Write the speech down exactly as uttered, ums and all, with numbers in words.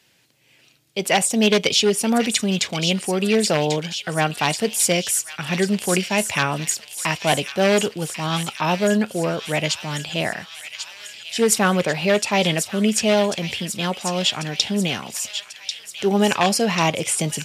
It's estimated that she was somewhere between twenty and forty years old, around five foot six, one hundred forty-five pounds, athletic build with long auburn or reddish blonde hair. She was found with her hair tied in a ponytail and pink nail polish on her toenails. The woman also had extensive